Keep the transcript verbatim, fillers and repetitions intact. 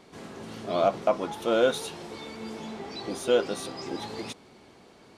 Up, upwards first. Insert this.